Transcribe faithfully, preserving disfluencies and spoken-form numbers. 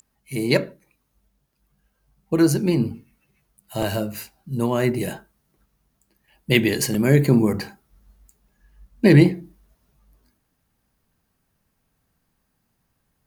Yep. What does it mean? I have no idea. Maybe it's an American word. Maybe.